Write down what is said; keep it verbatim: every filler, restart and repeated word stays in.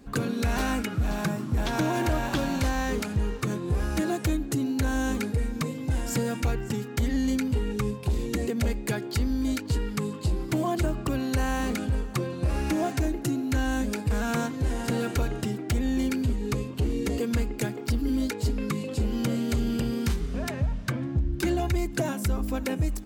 Go lie, lie, lie. I wanna go lie, and I can't deny. Say your body killing me, they make a Jimmy, Jimmy, Jimmy. I wanna go lie, I can't deny. Say your body killing me, they make a Jimmy, Jimmy, Jimmy. Kilometers off for the beat.